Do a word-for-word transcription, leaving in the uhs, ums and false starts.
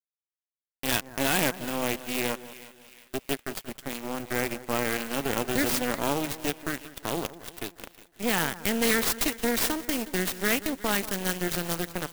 Yeah, and I have no idea the difference between one dragonfly and another, other there's than they're always different colors. Yeah, and there's two, there's something, there's dragonflies and then there's another kind of